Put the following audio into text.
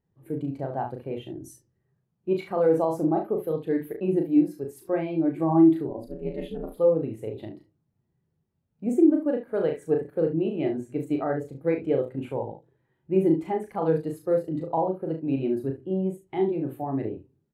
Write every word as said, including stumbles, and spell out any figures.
for detailed applications. Each color is also microfiltered for ease of use with spraying or drawing tools with the addition of a flow release agent. Using liquid acrylics with acrylic mediums gives the artist a great deal of control. These intense colors disperse into all acrylic mediums with ease and uniformity.